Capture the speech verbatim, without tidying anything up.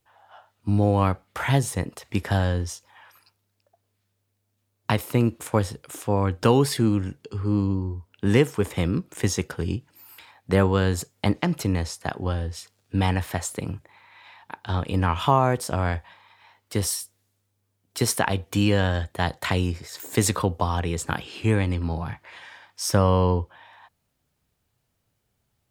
more present, because I think for for those who who live with him physically, there was an emptiness that was manifesting uh, in our hearts, or just just the idea that Thay's physical body is not here anymore. So